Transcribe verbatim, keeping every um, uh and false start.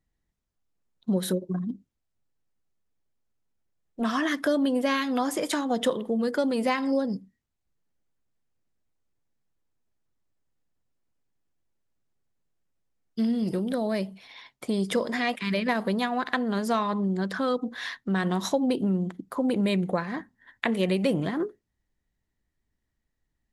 Một số quán nó là cơm mình rang, nó sẽ cho vào trộn cùng với cơm mình rang luôn. Ừ, đúng rồi. Thì trộn hai cái đấy vào với nhau á, ăn nó giòn, nó thơm mà nó không bị không bị mềm quá. Ăn cái đấy đỉnh lắm.